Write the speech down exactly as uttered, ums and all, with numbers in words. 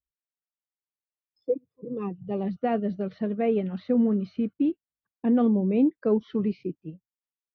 Ser informat de les dades del servei en el seu municipi en el moment que ho sol·liciti.